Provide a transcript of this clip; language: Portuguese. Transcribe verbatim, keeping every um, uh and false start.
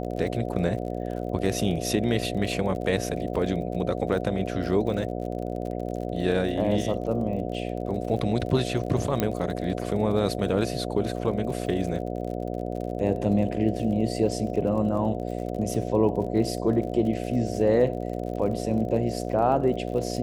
técnico, né? Porque assim, se ele mex- mexer uma peça ali, pode mudar completamente o jogo, né? E aí, É, exatamente. foi um ponto muito positivo pro Flamengo, cara. Acredito que foi uma das melhores escolhas que o Flamengo fez, né? É, também acredito nisso, e assim, querendo ou não, como você falou, qualquer escolha que ele fizer pode ser muito arriscada, e tipo assim,